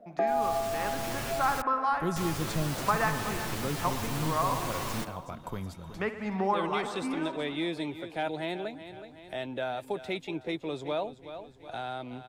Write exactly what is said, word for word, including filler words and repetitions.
do a management side of my life. Brizzy is a change to might actually help me grow. In outback Queensland. Make me more like a new system you. that we're using for cattle handling and uh, for teaching people as well. Um,